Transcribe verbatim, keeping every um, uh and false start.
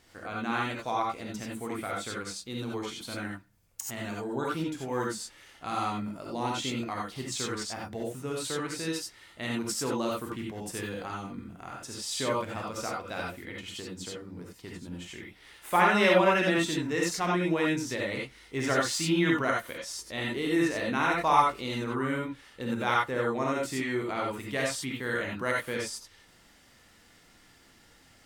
a nine o'clock and ten forty-five service in the worship center. And uh, we're working towards um, launching our kids service at both of those services, and would still love for people to um, uh, to show up and help us out with that if you're interested in serving with kids ministry. Finally, I wanted to mention this coming Wednesday is our senior breakfast, and it is at nine o'clock in the room in the back there, one oh two, uh, with a guest speaker and breakfast.